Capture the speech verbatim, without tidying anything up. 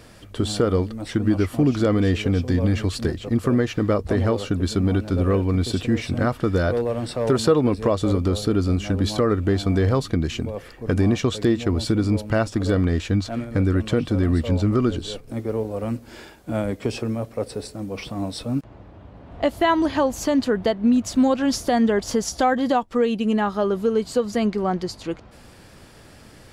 to settled should be the full examination at the initial stage. Information about their health should be submitted to the relevant institution. After that, the resettlement process of those citizens should be started based on their health condition. At the initial stage, our citizens passed examinations and they returned to their regions and villages. A family health center that meets modern standards has started operating in Ağalı village of Zengilan district.